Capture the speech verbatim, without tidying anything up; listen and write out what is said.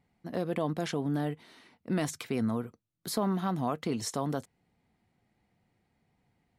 över de personer, mest kvinnor, som han har tillstånd att